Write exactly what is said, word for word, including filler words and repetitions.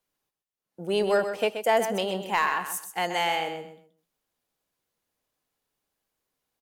we were picked as main cast, and then